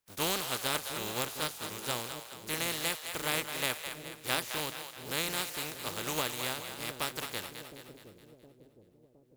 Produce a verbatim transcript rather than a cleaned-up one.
दोन हजार स वर्सा सुरू जावन तिणें लेफ्ट रायट लेफ्ट ह्या शोंत नैना सिंग अहलुवालिया हें पात्र केलें.